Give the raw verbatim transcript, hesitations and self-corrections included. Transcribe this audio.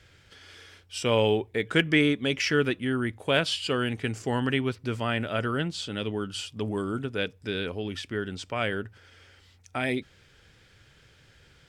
So it could be make sure that your requests are in conformity with divine utterance, in other words, the Word that the Holy Spirit inspired. I